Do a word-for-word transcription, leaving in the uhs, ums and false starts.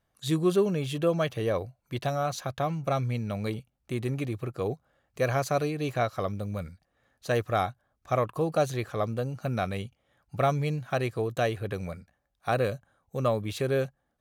जिगुजौ नैजिद' मायथाइयाव बिथाङा साथाम ब्राह्मिन नङै दैदेनगिरिफोरखौ देरहासारै रैखा खालामदोंमोन, जायफ्रा भारतखौ गाज्रि खालामदों होननानै ब्राह्मिन हारिखौ दाय होदोंमोन आरो उनाव बिसोरो